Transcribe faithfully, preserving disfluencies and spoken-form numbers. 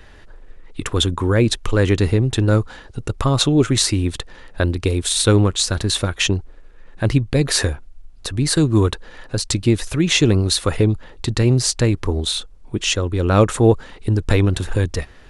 It was a great pleasure to him to know that the parcel was received and gave so much satisfaction, and he begs her to be so good as to give three shillings for him to Dame Staples, which shall be allowed for in the payment of her debt.